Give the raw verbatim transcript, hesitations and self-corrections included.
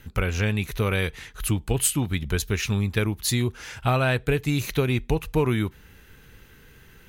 pre ženy, ktoré chcú podstúpiť bezpečnú interrupciu, ale aj pre tých, ktorí podporujú